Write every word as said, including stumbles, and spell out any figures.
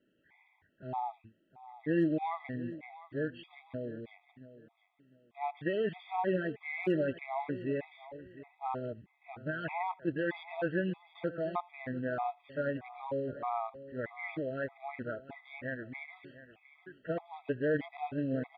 Um, really warm and virtually no. Today's Friday night game, like always is, uh, about half the Dirt Dozen took off and uh, decided to go uh, to our live about three hundred meters. A couple of the Dirty Dozen went